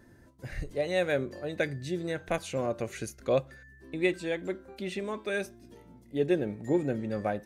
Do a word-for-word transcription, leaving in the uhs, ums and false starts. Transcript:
Ja nie wiem, oni tak dziwnie patrzą na to wszystko. I wiecie, jakby Kishimoto jest jedynym, głównym winowajcą.